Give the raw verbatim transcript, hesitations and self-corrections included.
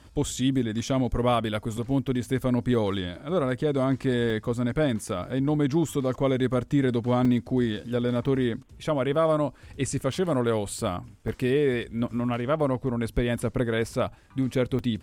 possibile, diciamo probabile a questo punto di Stefano Pioli. Allora le chiedo anche cosa ne pensa. È il nome giusto dal quale ripartire dopo anni in cui gli allenatori, diciamo, arrivavano e si facevano le ossa perché no, non arrivavano con un'esperienza pregressa di un certo tipo.